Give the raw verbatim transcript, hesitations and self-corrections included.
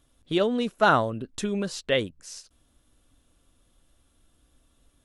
He only found two mistakes.